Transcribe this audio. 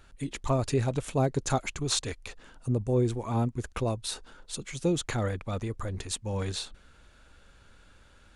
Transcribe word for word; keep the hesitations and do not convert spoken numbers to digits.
Each party had a flag attached to a stick, and the boys were armed with clubs, such as those carried by the apprentice boys.